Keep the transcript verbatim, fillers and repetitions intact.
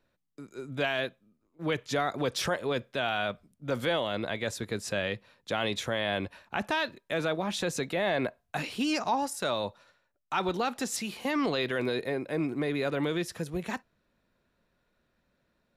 that with John with Tra- with uh, the villain, I guess we could say Johnny Tran. I thought as I watched this again, he also. I would love to see him later in the in, in maybe other movies because we got